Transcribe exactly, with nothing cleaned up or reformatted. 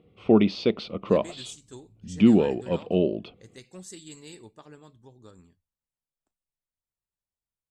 forty-six across, duo of old. Était conseiller né au Parlement de Bourgogne.